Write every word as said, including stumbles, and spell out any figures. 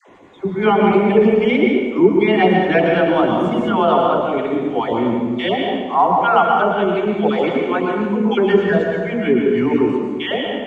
সুতরাং ইংরেজি look at that level. This is our after targeting point. Okay. After after targeting point, my input voltage has to be reduced. Okay.